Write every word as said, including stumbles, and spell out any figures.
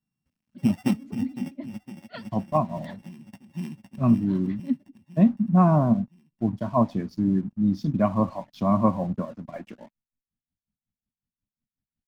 好棒哦！这样子，哎，那我比较好奇的是，你是比较喝红，喜欢喝红酒还是白酒？